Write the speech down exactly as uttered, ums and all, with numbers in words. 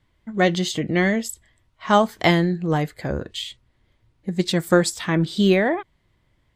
registered nurse, health and life coach. If it's your first time here,